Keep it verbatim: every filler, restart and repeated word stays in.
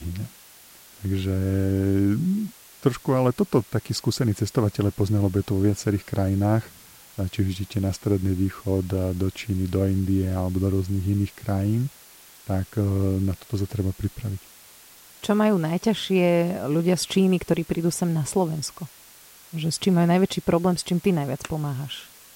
Takže trošku, ale toto takí skúsení cestovateľe poznali, lebo je to vo viacerých krajinách, či už idete na Stredný východ, do Číny, do Indie alebo do rôznych iných krajín, tak na toto sa treba pripraviť. Čo majú najťažšie ľudia z Číny, ktorí prídu sem na Slovensko? Že s čím majú najväčší problém, s čím ty najviac pomáhaš?